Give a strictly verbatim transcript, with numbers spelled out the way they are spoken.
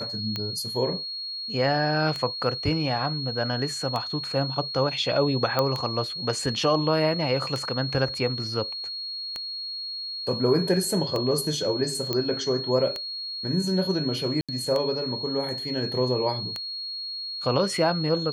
بتاعت السفارة. يا فكرتني يا عم، ده انا لسه محطوط فاهم حطة وحشة قوي وبحاول اخلصه، بس ان شاء الله يعني هيخلص كمان تلات ايام بالظبط. طب لو انت لسه ما خلصتش او لسه فاضل لك شوية ورق، ما ننزل ناخد المشاوير دي سوا بدل ما كل واحد فينا يترازى لوحده. خلاص يا عم يلا.